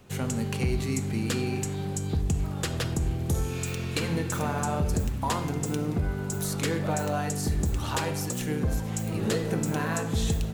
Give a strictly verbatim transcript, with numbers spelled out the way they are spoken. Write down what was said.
From the K G B, in the clouds and on the moon, obscured by lights, who hides the truth? He lit the match